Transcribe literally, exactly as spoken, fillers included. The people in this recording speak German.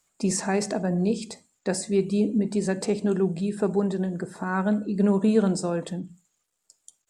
Dies heißt aber nicht, dass wir die mit dieser Technologie verbundenen Gefahren ignorieren sollten.